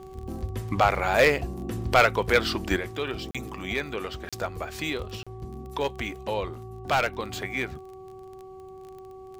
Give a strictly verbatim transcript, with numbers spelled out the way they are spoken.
barra E para copiar subdirectorios incluyendo los que están vacíos, copy all para conseguir